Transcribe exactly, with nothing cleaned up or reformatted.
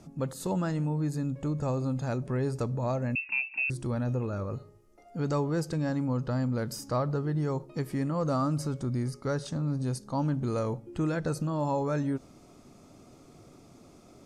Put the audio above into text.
But so many movies in two thousand helped raise the bar and to another level. Without wasting any more time, let's start the video. If you know the answer to these questions, just comment below to let us know how well you